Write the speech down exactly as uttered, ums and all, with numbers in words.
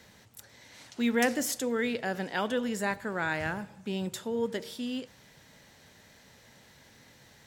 We read the story of an elderly Zechariah being told that he